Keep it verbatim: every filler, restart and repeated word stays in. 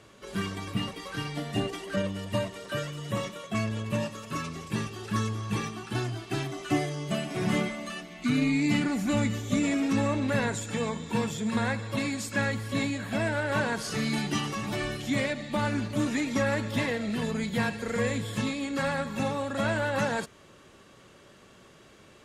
Ήρθε ο χειμώνας κι ο Κοσμάκης τα έχει χάσει και παλτούδια καινούρια τρέχει να αγοράσει.